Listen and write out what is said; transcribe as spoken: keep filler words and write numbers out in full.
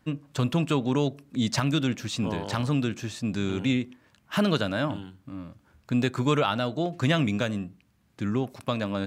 전통적으로 이 장교들 출신들, 어. 장성들 출신들이 음. 하는 거잖아요. 음. 어. 근데 그거를 안 하고 그냥 민간인들로 국방장관을